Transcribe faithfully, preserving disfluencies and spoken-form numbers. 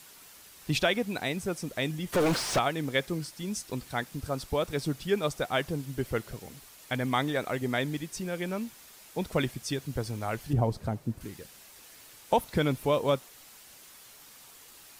Die steigenden Einsatz- und Einlieferungszahlen im Rettungsdienst und Krankentransport resultieren aus der alternden Bevölkerung, einem Mangel an Allgemeinmedizinerinnen und qualifiziertem Personal für die Hauskrankenpflege. Oft können vor Ort